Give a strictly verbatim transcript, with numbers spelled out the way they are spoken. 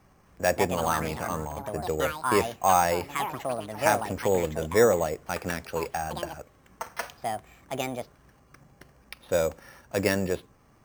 that didn't allow me to unlock the door. If I have control of the Vari-Light, have control of the Vari-Light, I can actually add that. So again, just so again, just